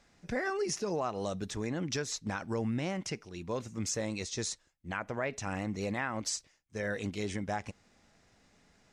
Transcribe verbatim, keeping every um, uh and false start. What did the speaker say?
Apparently still a lot of love between them, just not romantically. Both of them saying it's just not the right time. They announced their engagement back in